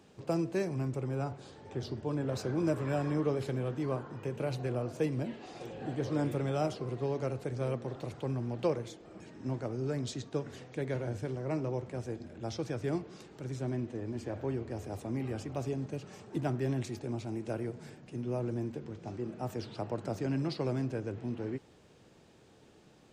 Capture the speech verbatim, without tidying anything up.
Una enfermedad que supone la segunda enfermedad neurodegenerativa detrás del Alzheimer y que es una enfermedad sobre todo caracterizada por trastornos motores. No cabe duda, insisto, que hay que agradecer la gran labor que hace la asociación, precisamente en ese apoyo que hace a familias y pacientes, y también el sistema sanitario, que indudablemente pues también hace sus aportaciones, no solamente desde el punto de vista